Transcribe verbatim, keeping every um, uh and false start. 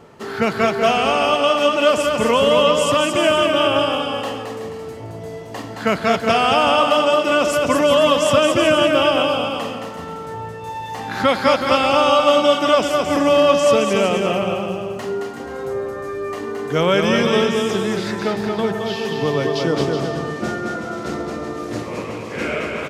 Ха-ха-ха над расспросами она, ха-ха-ха над расспросами она, ха-ха-ха над расспросами она. Говорила, слишком ночь была черная.